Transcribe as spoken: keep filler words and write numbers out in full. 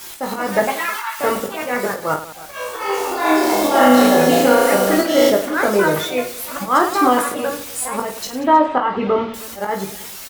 सः दत्तं प्रत्यागत्वा चतुर्थतमे वर्षे मार्च् मासे सः चन्दा साहिबं राजि